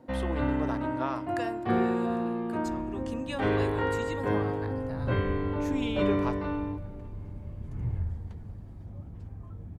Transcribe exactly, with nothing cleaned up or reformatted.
앞서고 있는 건 아닌가. 그러니까 그 그쵸. 그리고 김기현 후보가 이걸 뒤집은 상황은 아니다. 휴의를 받